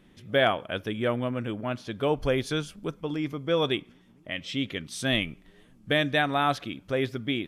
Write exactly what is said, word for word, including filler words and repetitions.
Belle as the young woman who wants to go places with believability, and she can sing. Ben Danilowski plays the Beast.